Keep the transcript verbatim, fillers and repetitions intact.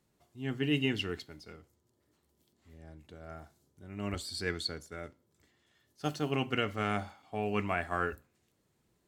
You know, video games are expensive. And uh, I don't know what else to say besides that. It's left a little bit of a hole in my heart